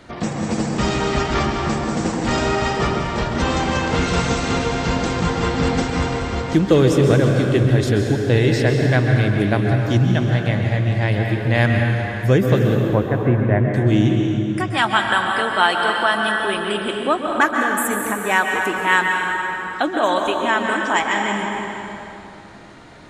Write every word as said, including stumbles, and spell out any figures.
Chúng tôi xin mở đầu chương trình thời sự quốc tế sáng thứ năm ngày mười lăm tháng chín năm hai nghìn không trăm hai mươi hai ở Việt Nam với phần luận của các tin đáng chú ý. Các nhà hoạt động kêu gọi cơ quan nhân quyền Liên Hiệp Quốc bác đơn xin tham gia của Việt Nam. Ấn Độ Việt Nam đối thoại an ninh.